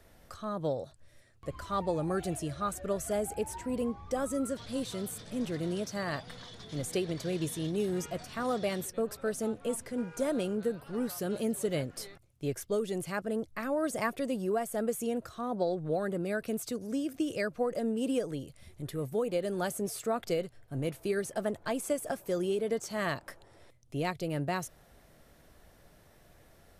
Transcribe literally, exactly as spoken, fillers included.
Kabul. The Kabul Emergency Hospital says it's treating dozens of patients injured in the attack. In a statement to A B C News, a Taliban spokesperson is condemning the gruesome incident. The explosions happening hours after the U S Embassy in Kabul warned Americans to leave the airport immediately and to avoid it unless instructed, amid fears of an ISIS-affiliated attack. The acting ambassador